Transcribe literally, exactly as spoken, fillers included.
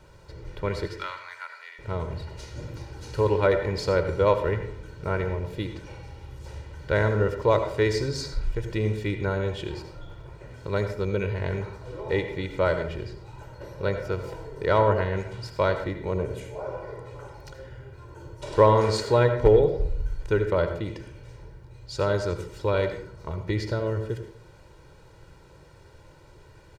twenty-six thousand eight hundred eighty pounds. Total height inside the belfry, ninety-one feet. Diameter of clock faces, fifteen feet nine inches. The length of the minute hand, eight feet five inches. Length of the hour hand is five feet one inch. Bronze flagpole, thirty-five feet. Size of flag on peace tower, fifty.